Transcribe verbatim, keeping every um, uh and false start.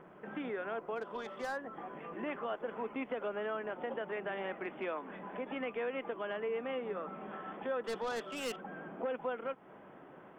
¿No? El Poder Judicial, lejos de hacer justicia, condenó a un inocente a treinta años de prisión. ¿Qué tiene que ver esto con la ley de medios? Yo te puedo decir cuál fue el rol